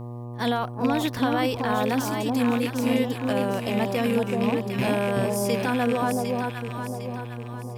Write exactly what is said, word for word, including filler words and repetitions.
Alors, moi, je travaille à l'Institut des molécules euh, et matériaux du monde. Euh, c'est un laboratoire.